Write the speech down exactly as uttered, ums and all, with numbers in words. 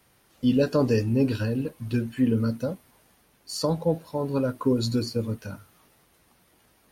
Il attendait Négrel depuis le matin, sans comprendre la cause de ce retard.